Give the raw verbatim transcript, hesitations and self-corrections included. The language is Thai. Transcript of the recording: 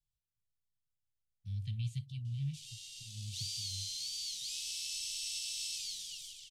แต่มีสกิลใช่ไหม